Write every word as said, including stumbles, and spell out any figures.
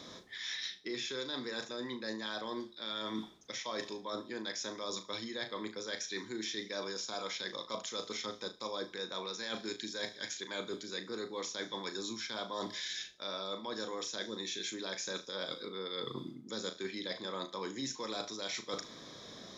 És nem véletlen, hogy minden nyáron a sajtóban jönnek szembe azok a hírek, amik az extrém hőséggel vagy a szárazsággal kapcsolatosak, tehát tavaly például az erdőtüzek, extrém erdőtüzek Görögországban vagy az u es á-ban, Magyarországon is és világszerte vezető hírek nyaranta, hogy vízkorlátozásokat